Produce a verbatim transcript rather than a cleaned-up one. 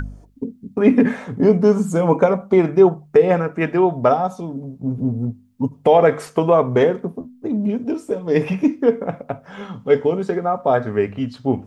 Meu Deus do céu, o cara perdeu perna, perdeu o braço, o, o- o tórax todo aberto. Eu falei, meu Deus do céu, velho. Mas quando chega na parte, velho, que tipo.